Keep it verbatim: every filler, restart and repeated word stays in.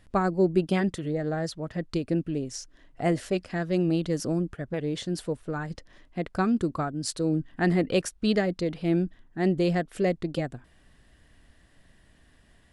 Pago began to realize what had taken place. Elphick, having made his own preparations for flight, had come to Gardenstone and had expedited him, and they had fled together.